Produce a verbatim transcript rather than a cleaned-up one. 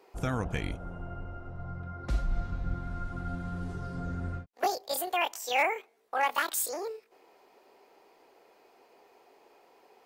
Therapy. Wait, isn't there a cure? Or a vaccine?